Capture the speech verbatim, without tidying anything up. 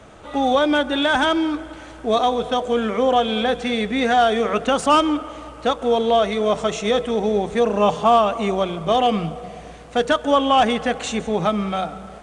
ومدلهم وأوثق العرى التي بها يعتصم تقوى الله وخشيته في الرخاء والبرم. فتقوى الله تكشف هما